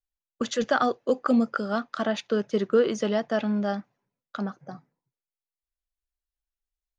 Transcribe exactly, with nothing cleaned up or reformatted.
Учурда ал УКМКга караштуу тергөө изоляторунда камакта.